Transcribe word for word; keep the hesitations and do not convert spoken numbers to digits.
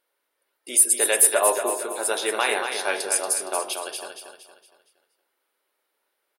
Dies ist der letzte Aufruf für Passagier Meier, schallte es aus dem Lautsprecher.